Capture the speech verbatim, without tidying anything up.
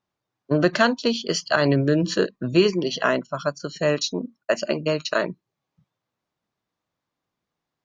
Bekanntlich ist eine Münze wesentlich einfacher zu fälschen als ein Geldschein.